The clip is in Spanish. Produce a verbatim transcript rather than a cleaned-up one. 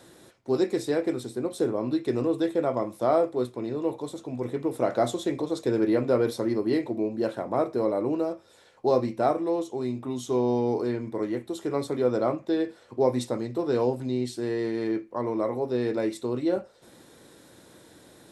Puede que sea que nos estén observando y que no nos dejen avanzar, pues poniéndonos cosas como, por ejemplo, fracasos en cosas que deberían de haber salido bien, como un viaje a Marte o a la Luna, o habitarlos, o incluso en proyectos que no han salido adelante, o avistamiento de ovnis eh, a lo largo de la historia.